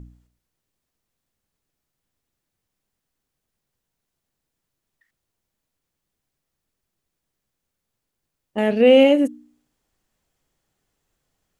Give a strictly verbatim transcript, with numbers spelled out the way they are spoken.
Las redes